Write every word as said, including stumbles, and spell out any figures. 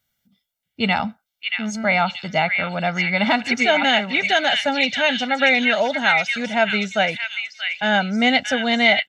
you know, you know spray off the deck or whatever you're going to have to do. You've done that. You've done that so many times. I remember in your old house, you would have these like um, minute to win it